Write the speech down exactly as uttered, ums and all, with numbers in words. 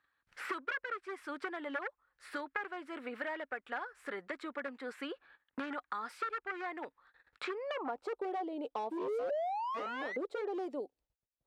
శుభ్రపరిచే సూచనలలో సూపర్వైజర్ వివరాల పట్ల శ్రద్ధ చూపడం చూసి నేను ఆశ్చర్యపోయాను. చిన్న మచ్చ కూడా లేని ఆఫీసు ఎన్నడూ చూడలేదు.